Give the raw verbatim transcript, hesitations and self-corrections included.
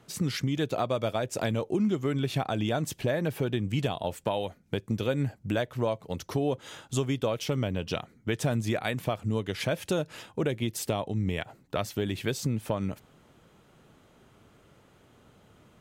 schmiedet aber bereits eine ungewöhnliche Allianz Pläne für den Wiederaufbau. Mittendrin BlackRock und Co. sowie deutsche Manager. Wittern sie einfach nur Geschäfte oder geht's da um mehr? Das will ich wissen von